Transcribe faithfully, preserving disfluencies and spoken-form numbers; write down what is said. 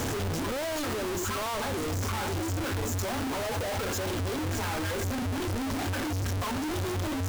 really, really small groups. I like the episode of eight hours and only